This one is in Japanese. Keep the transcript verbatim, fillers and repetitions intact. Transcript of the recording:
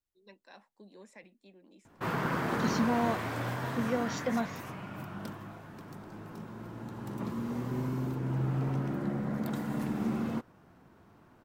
なんか副業されているんですか？私も副業してます。